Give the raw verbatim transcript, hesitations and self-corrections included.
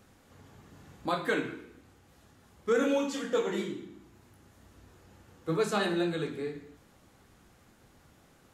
மக்கள் பெருமூச்சு விட்டபடி விவசாய நிலங்களுக்கு